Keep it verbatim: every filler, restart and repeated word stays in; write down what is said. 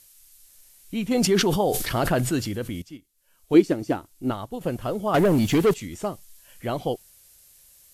一天结束后，查看自己的笔记，回想下哪部分谈话让你觉得沮丧，然后